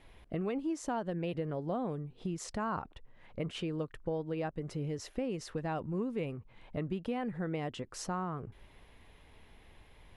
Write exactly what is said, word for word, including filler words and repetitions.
And when he saw the maiden alone, he stopped, and she looked boldly up into his face without moving, and began her magic song.